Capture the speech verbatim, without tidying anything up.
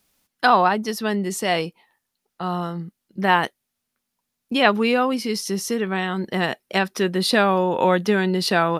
Oh, I just wanted to say, um, that yeah, we always used to sit around, uh, after the show or during the show